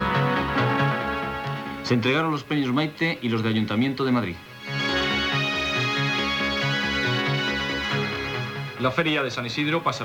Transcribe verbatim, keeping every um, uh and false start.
Se entregaron los premios Maite y los de Ayuntamiento de Madrid. La Feria de San Isidro pasa